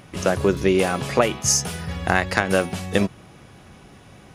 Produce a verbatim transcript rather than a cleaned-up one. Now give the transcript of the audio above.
like with the um, plates uh, kind of